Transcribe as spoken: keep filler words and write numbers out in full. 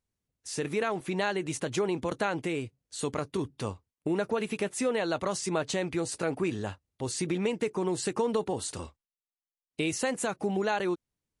Servirà un finale di stagione importante e, soprattutto, una qualificazione alla prossima Champions tranquilla, possibilmente con un secondo posto. E senza accumulare